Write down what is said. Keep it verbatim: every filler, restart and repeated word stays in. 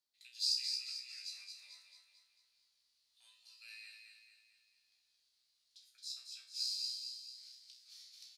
just see some of the videos on on the different subjects.